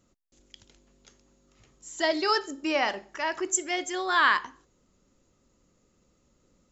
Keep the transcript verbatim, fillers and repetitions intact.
салют сбер как у тебя дела